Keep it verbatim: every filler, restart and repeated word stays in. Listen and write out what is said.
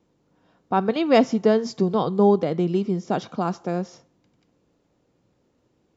but many residents do not know that they live in such clusters